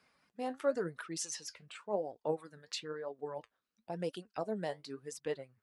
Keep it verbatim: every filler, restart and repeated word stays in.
Man further increases his control over the material world by making other men do his bidding.